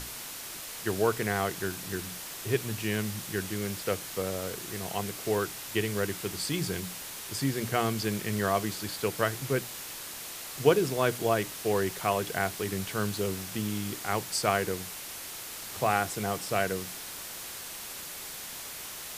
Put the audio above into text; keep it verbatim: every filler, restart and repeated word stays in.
you're working out, you're you're hitting the gym, you're doing stuff, uh, you know, on the court, getting ready for the season. The season comes and, and you're obviously still practicing. But what is life like for a college athlete in terms of the outside of class and outside of